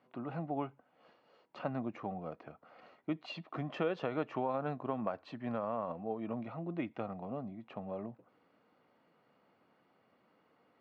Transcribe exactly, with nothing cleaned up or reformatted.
것들로 행복을 찾는 거 좋은 것 같아요. 집 근처에 자기가 좋아하는 그런 맛집이나 뭐 이런 게 한 군데 있다는 거는 이게 정말로